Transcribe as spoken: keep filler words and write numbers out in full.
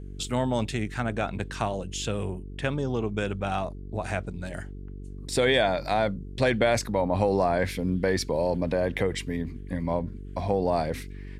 It was normal until you kind of got into college. So tell me a little bit about what happened there. So yeah, I played basketball my whole life and baseball. My dad coached me, you know, my, my whole life.